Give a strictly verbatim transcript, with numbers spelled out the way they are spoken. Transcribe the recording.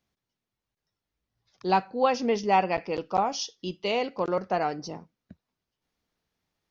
La cua és més llarga que el cos i té el color taronja.